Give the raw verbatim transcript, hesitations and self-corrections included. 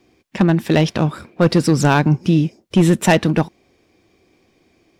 kann man vielleicht auch heute so sagen, die diese Zeitung doch